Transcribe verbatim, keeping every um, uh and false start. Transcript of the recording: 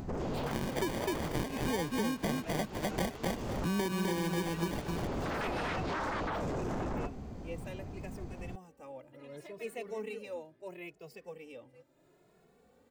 Y esa es la explicación que tenemos hasta ahora. Y se corrigió, correcto, se corrigió.